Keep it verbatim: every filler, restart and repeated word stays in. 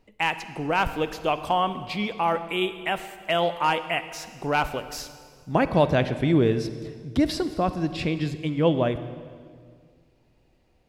at graflix dot com, G R A F L I X, Graflix. My call to action for you is, give some thought to the changes in your life